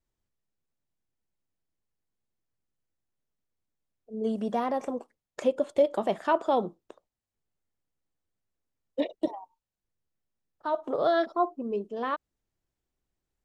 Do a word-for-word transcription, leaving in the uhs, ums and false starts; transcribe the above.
Libida đó xong thế có thế có phải khóc không? Khóc nữa, khóc thì mình lắm.